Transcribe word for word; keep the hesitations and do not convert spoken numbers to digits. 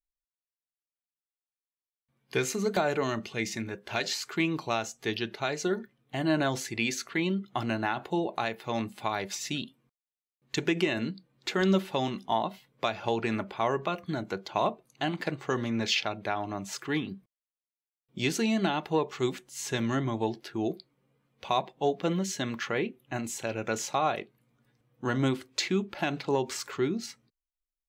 This is a guide on replacing the touchscreen glass digitizer and an L C D screen on an Apple iPhone five C. To begin, turn the phone off by holding the power button at the top and confirming the shutdown on screen. Using an Apple-approved SIM removal tool, pop open the SIM tray and set it aside. Remove two Pentalobe screws,